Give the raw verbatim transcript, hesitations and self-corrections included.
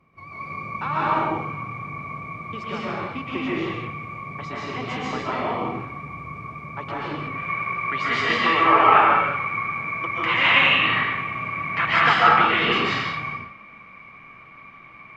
Ow! He's got heat vision. As intense as my own. I can resist it for a while. The pain! Gotta stop the beatings!